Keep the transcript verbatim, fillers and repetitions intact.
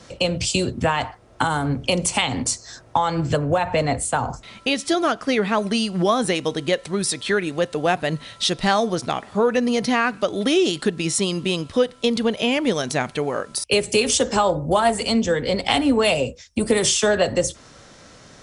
impute that um, intent on the weapon itself. It's still not clear how Lee was able to get through security with the weapon. Chappelle was not hurt in the attack, but Lee could be seen being put into an ambulance afterwards. If Dave Chappelle was injured in any way, you could assure that this